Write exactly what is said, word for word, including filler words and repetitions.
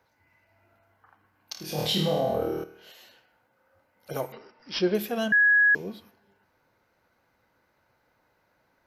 Les sentiments... Euh... Alors, je vais faire la même chose.